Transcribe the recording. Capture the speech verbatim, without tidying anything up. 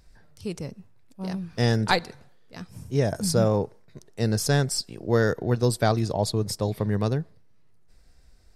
He did. Wow. Yeah. And I did. Yeah. Yeah. Mm-hmm. So in a sense, were, were those values also instilled from your mother?